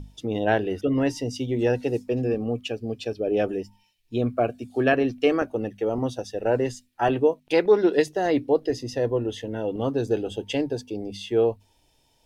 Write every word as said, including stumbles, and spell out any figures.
minerales. Esto no es sencillo, ya que depende de muchas, muchas variables. Y en particular el tema con el que vamos a cerrar es algo que evolu- esta hipótesis ha evolucionado, ¿no? Desde los ochentas que inició